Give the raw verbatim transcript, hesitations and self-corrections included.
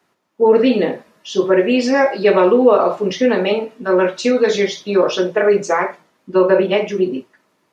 Coordina, supervisa i avalua el funcionament de l'Arxiu de Gestió Centralitzat del Gabinet Jurídic.